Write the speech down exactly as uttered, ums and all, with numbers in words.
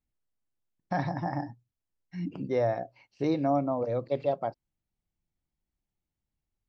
Ya, sí, no, no veo que te apasiona.